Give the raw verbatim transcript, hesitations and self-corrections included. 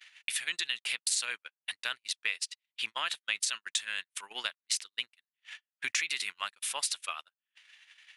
If Herndon had kept sober and done his best, he might have made some return for all that Mister Lincoln, who treated him like a foster father,